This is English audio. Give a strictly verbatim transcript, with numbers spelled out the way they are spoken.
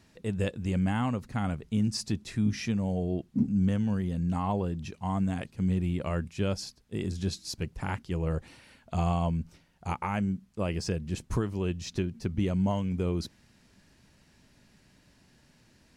the the amount of kind of institutional memory and knowledge on that committee are just is just spectacular. Um, I'm, like I said, just privileged to to be among those